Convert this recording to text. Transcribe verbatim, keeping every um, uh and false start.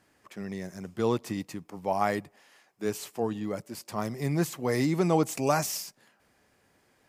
opportunity and ability to provide this for you at this time in this way, even though it's less